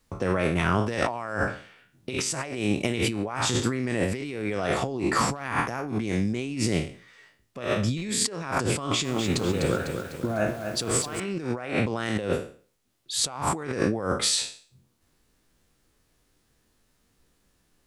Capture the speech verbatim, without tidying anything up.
there right now that are exciting, and if you watch a three minute video, you're like, holy crap, that would be amazing. But you still have to functionally deliver. Right. So finding the right blend of software that works